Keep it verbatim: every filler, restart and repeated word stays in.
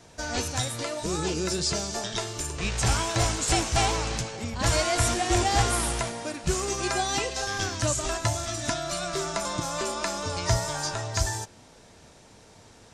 bersama di dalam sofa, di dalam berdua coba